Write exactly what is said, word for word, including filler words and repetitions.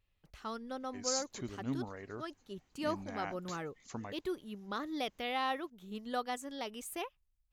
আঠাৱন্ন নম্বৰৰ কোঠাটোত মই কেতিয়াও সোমাব নোৱাৰোঁ। এইটো ইমান লেতেৰা আৰু ঘিণ লগা যেন লাগিছে।